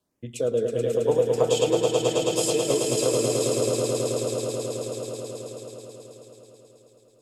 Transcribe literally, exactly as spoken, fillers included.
each other, and if a bullet touched you, sit out until another.